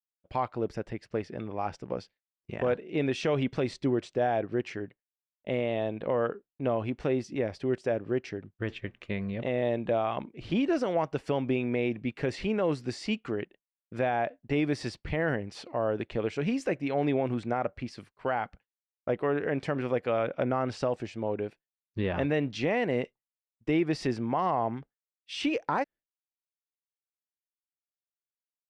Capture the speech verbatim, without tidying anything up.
apocalypse that takes place in The Last of Us. Yeah. But in the show, he plays Stuart's dad, Richard, and or no, he plays yeah Stuart's dad, Richard. Richard King. Yep. And um, he doesn't want the film being made because he knows the secret that Davis's parents are the killer. So he's like the only one who's not a piece of crap, like or in terms of like a, a non-selfish motive. Yeah. And then Janet, Davis's mom, she I.